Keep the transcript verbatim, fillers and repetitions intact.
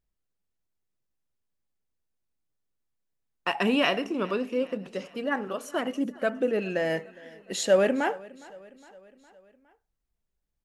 هي قالت لي، ما بقولك، هي كانت بتحكي لي عن الوصفة، قالت لي بتتبل ال- الشاورما